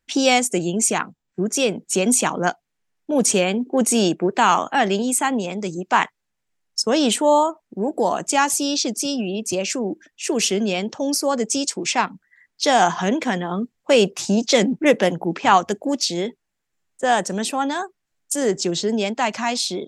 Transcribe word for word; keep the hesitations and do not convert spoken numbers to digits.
P S 的影响逐渐减小了，目前估计不到二零一三年的一半。所以说，如果加息是基于结束数十年通缩的基础上，这很可能会提振日本股票的估值。这怎么说呢？自九十年代开始，